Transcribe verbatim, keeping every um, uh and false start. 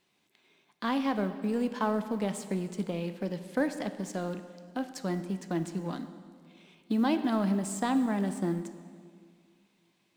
I have a really powerful guest for you today for the first episode of twenty twenty-one. You might know him as Sam Renasant.